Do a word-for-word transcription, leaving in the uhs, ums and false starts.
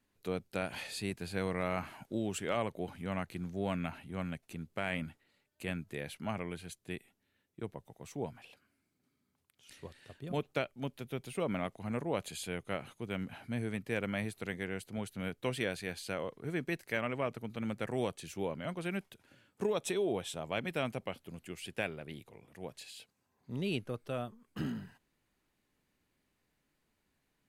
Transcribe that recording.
Että siitä seuraa uusi alku jonakin vuonna jonnekin päin, kenties mahdollisesti jopa koko Suomelle. Mutta, mutta tuota, Suomen alkuhan on Ruotsissa, joka, kuten me hyvin tiedämme historiankirjoista muistamme, tosiasiassa hyvin pitkään oli valtakunta nimeltä Ruotsi-Suomi. Onko se nyt Ruotsi-U S A vai mitä on tapahtunut, Jussi, tällä viikolla Ruotsissa? Niin, tota...